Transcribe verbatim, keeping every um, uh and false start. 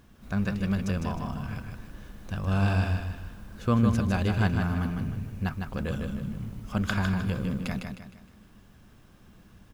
ตั้งแต่ที่มันเจอหมอครับแต่ว่าช่วงหนึ่งสัปดาห์ที่ผ่านมามันหนักกว่าเดิมค่อนข้างเยอะเหมือนกัน